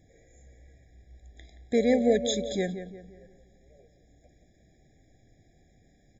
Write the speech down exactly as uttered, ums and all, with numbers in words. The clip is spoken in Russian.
Переводчики.